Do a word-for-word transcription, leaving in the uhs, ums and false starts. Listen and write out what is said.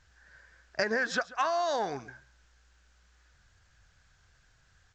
and his own